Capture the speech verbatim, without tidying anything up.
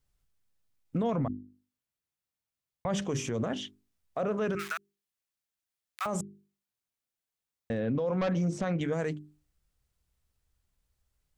Normal. Yavaş koşuyorlar. Aralarında az e, normal insan gibi hareket